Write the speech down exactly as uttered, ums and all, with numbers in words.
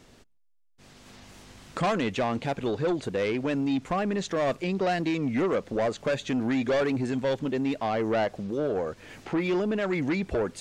Carnage on Capitol Hill today when the Prime Minister of England in Europe was questioned regarding his involvement in the Iraq War. Preliminary reports